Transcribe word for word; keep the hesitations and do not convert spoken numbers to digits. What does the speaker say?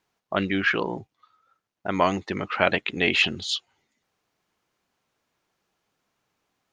unusual among democratic nations.